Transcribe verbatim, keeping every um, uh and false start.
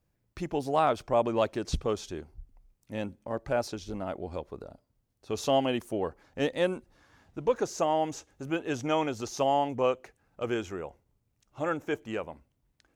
people's lives probably like it's supposed to. And our passage tonight will help with that. So Psalm eighty-four. And, and the book of Psalms has been, is known as the song book of Israel. one hundred fifty of them.